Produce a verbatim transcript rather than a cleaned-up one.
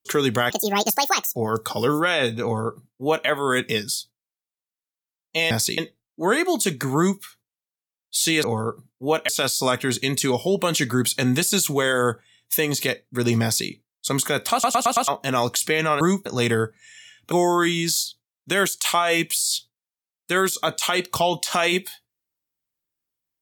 curly brackets, right display flex, or color red, or whatever it is. And, and we're able to group C S S or what C S S selectors into a whole bunch of groups, and this is where things get really messy. So I'm just going to touch, touch, touch, and I'll expand on a group later. Categories, there's types, there's a type called type.